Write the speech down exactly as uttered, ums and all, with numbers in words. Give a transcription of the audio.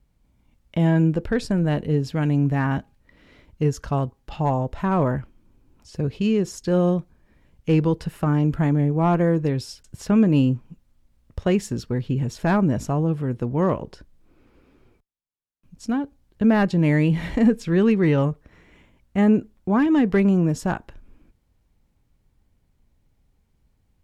And the person that is running that is called Paul Power. So he is still able to find primary water. There's so many places where he has found this all over the world. It's not imaginary. It's really real. And why am I bringing this up?